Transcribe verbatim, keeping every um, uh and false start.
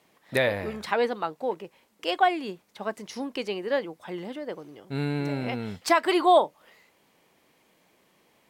네. 요즘 자외선 많고 이게 깨 관리, 저 같은 주근 깨쟁이들은 요 관리를 해줘야 되거든요. 음. 네. 자 그리고